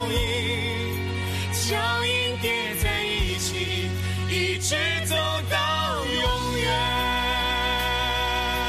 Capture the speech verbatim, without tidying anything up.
脚印叠在一起，一直走到永远。